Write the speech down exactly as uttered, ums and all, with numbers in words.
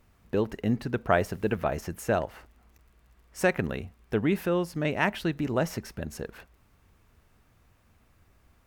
built into the price of the device itself. Secondly, the refills may actually be less expensive.